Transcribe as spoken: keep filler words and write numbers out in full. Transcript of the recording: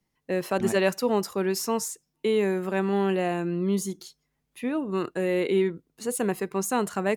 heu, faire des Ouais. allers-retours entre le sens et heu, vraiment la musique pure. Bon, heu et ça, ça m'a fait penser à un travail